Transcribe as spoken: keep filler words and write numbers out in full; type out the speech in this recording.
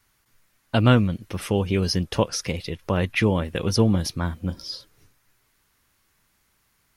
A moment before he was intoxicated by a joy that was almost madness.